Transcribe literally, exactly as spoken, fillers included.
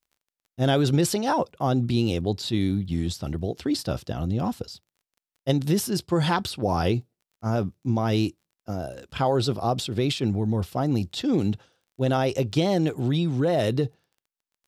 And I was missing out on being able to use Thunderbolt three stuff down in the office. And this is perhaps why uh, my uh, powers of observation were more finely tuned when I again reread